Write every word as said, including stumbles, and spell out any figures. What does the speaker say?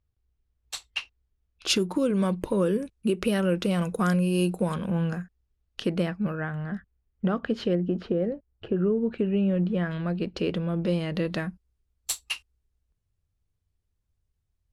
Cukul mapol gipito lutino kwangi ki kwon unga ki dek muranga dok kicel kicel kirubo ki ringo dyang ma kitedo maber adada.